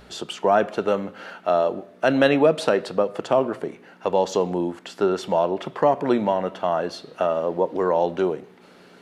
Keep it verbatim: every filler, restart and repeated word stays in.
subscribe to them, uh, and many websites about photography have also moved to this model to properly monetize uh, what we're all doing.